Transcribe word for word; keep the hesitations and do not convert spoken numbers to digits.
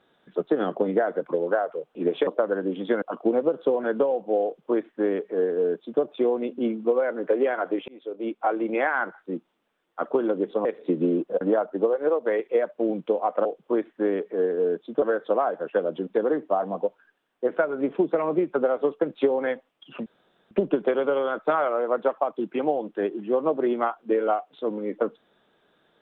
situazioni in alcuni casi ha provocato il rilascio delle decisioni di alcune persone. Dopo queste eh, situazioni il governo italiano ha deciso di allinearsi a quello che sono essi di, di altri governi europei e appunto attraverso queste eh, situazioni verso l'AIFA, cioè l'Agenzia per il Farmaco, è stata diffusa la notizia della sospensione su tutto il territorio nazionale. L'aveva già fatto il Piemonte il giorno prima della somministrazione